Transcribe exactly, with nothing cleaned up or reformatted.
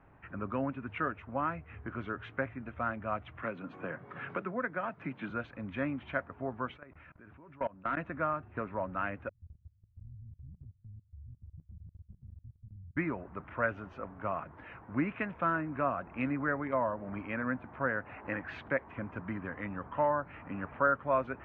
And they'll go into the church. Why? Because they're expecting to find God's presence there. But the Word of God teaches us in James chapter four, verse eight, that if we'll draw nigh to God, He'll draw nigh to us. Feel the presence of God. We can find God anywhere we are when we enter into prayer and expect Him to be there, in your car, in your prayer closet.